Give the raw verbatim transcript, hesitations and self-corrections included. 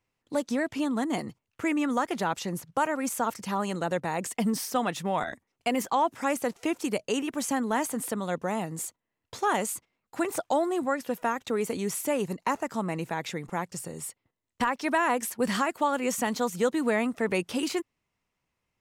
Like European linen, premium luggage options, buttery soft Italian leather bags, and so much more. And is all priced at fifty to eighty percent less than similar brands. Plus, Quince only works with factories that use safe and ethical manufacturing practices. Pack your bags with high-quality essentials you'll be wearing for vacation.